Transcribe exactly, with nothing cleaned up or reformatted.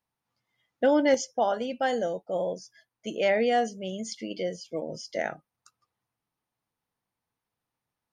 Known as Polly by locals, the area's main street is Rosedale.